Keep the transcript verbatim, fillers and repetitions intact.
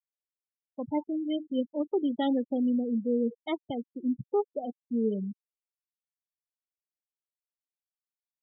For passengers, we have also designed the terminal in various aspects to improve the experience.